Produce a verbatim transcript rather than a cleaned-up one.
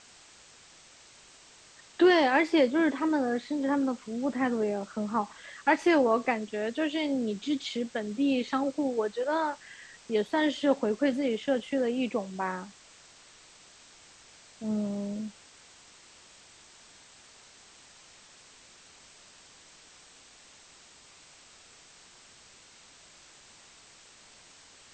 对，而且就是他们的，甚至他们的服务态度也很好，而且我感觉就是你支持本地商户，我觉得也算是回馈自己社区的一种吧。嗯，